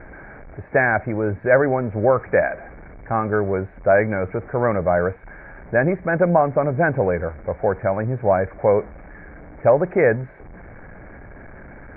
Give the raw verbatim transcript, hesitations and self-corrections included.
the staff, he was everyone's work dad. Conger was diagnosed with coronavirus. Then he spent a month on a ventilator before telling his wife, quote, "Tell the kids